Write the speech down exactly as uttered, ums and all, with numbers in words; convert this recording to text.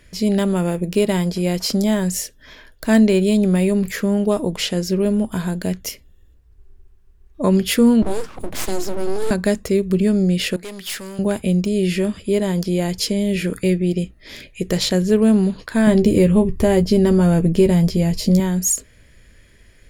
ziine amababi g'erangi ya kinyaatsi kandi eri enyuma y'omucungwa ogushazirwemu ahagati. Omucungwa ogushazirwemu ahagati guri omu maisho g'emicungwa endiijo y'erangi ya kyenju ebiri etashazirwemu kandi eriho obutaagi n'amababi g'erangi ya kinyaatsi.